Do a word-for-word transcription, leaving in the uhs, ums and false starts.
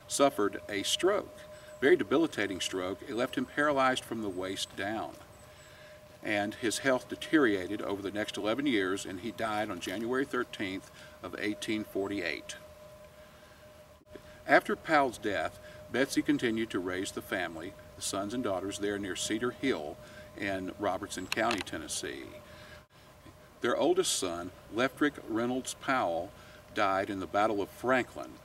suffered a stroke, very debilitating stroke. It left him paralyzed from the waist down. And his health deteriorated over the next eleven years, and he died on January thirteenth of eighteen forty-eight. After Powell's death, Betsy continued to raise the family, the sons and daughters, there near Cedar Hill in Robertson County, Tennessee. Their oldest son, Leftrick Reynolds Powell, died in the Battle of Franklin